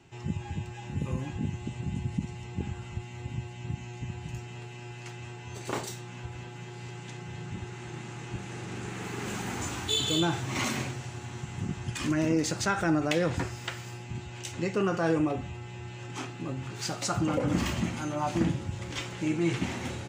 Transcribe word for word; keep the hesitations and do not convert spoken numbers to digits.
Ito na. May saksakan na tayo. Dito na tayo mag magsaksak ng ano natin, T V.